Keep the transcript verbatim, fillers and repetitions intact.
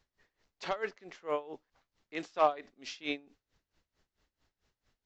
turret control inside machine